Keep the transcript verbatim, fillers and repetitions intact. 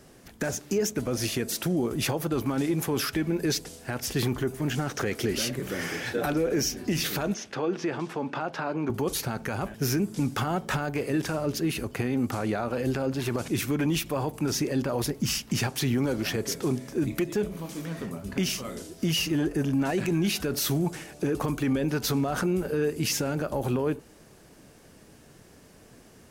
Das Erste, was ich jetzt tue, ich hoffe, dass meine Infos stimmen, ist herzlichen Glückwunsch nachträglich. Danke, danke. Also es, ich fand's toll, Sie haben vor ein paar Tagen Geburtstag gehabt, sind ein paar Tage älter als ich, okay, ein paar Jahre älter als ich, aber ich würde nicht behaupten, dass Sie älter aussehen. Ich, ich habe Sie jünger geschätzt. Und äh, bitte, ich, ich äh, neige nicht dazu, äh, Komplimente zu machen. Äh, ich sage auch Leuten,